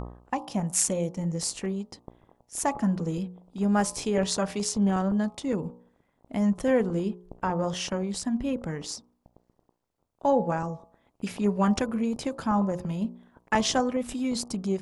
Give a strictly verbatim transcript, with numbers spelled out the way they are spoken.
I can't say it in the street. Secondly, you must hear Sophie Semyonovna too. And thirdly, I will show you some papers. Oh well, if you won't agree to come with me, I shall refuse to give